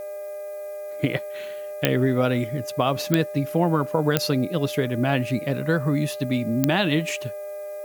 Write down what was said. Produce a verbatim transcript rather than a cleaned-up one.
Yeah. Hey, everybody. It's Bob Smith, the former Pro Wrestling Illustrated managing editor who used to be managed